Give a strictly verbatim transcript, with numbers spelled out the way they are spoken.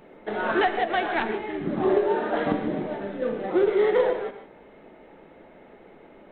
Look at my dress.